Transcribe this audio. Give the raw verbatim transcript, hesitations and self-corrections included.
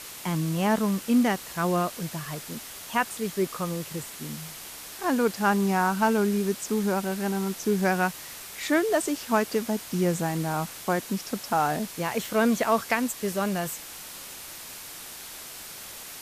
Ernährung in der Trauer unterhalten. Herzlich willkommen, Christine. Hallo Tanja, hallo liebe Zuhörerinnen und Zuhörer. Schön, dass ich heute bei dir sein darf. Freut mich total. Ja, ich freue mich auch ganz besonders.